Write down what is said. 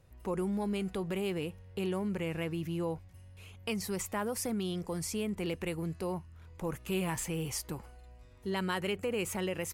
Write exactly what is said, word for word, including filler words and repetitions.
Por un momento breve, el hombre revivió. En su estado semi-inconsciente le preguntó, ¿por qué hace esto? La Madre Teresa le respondió,